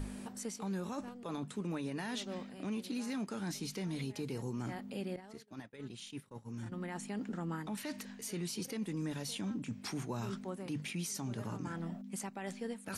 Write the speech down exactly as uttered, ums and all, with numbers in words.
En Europe, pendant tout le Moyen-Âge, on utilisait encore un système hérité des Romains. C'est ce qu'on appelle les chiffres romains. En fait, c'est le système de numération du pouvoir, des puissants de Rome. Parce